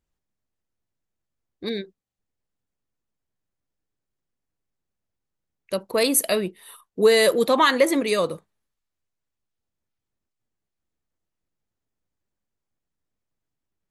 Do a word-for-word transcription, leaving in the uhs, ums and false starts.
امم. طب كويس قوي. و... وطبعا لازم رياضة.